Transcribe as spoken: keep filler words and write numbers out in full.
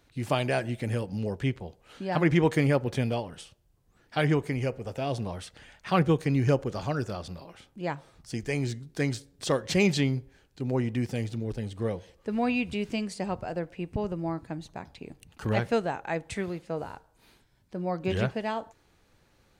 you find out you can help more people. Yeah. How many people can you help with ten dollars? How many people can you help with one thousand dollars? How many people can you help with one hundred thousand dollars? Yeah. See, things things start changing. The more you do things, the more things grow. The more you do things to help other people, the more it comes back to you. Correct. I feel that. I truly feel that. The more good yeah. you put out,